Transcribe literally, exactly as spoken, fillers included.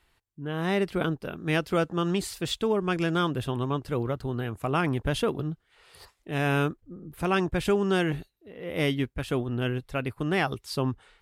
Nej, det tror jag inte. Men jag tror att man missförstår Magdalena Andersson om man tror att hon är en falangperson. Eh, falangpersoner är ju personer traditionellt som